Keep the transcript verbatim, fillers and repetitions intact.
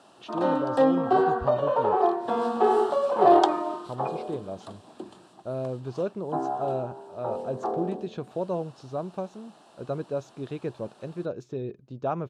stehende Version wurde parodiert. Ja, kann man so stehen lassen. Äh, wir sollten uns äh, äh, als politische Forderung zusammenfassen, äh, damit das geregelt wird. Entweder ist die, die Dame